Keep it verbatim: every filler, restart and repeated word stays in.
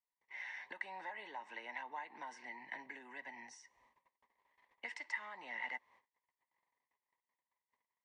looking very lovely in her white muslin and blue ribbons. If Titania had